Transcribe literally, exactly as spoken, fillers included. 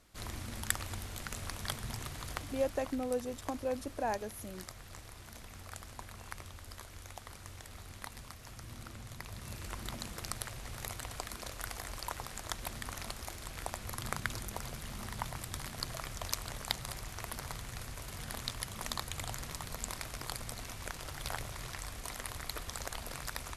Biotecnologia de controle de pragas, sim.